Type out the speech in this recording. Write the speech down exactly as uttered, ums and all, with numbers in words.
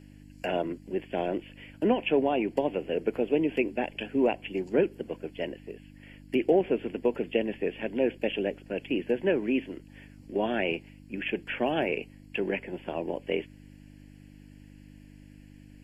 um, with science. I'm not sure why you bother, though, because when you think back to who actually wrote the book of Genesis, the authors of the book of Genesis had no special expertise. There's no reason why you should try to reconcile what they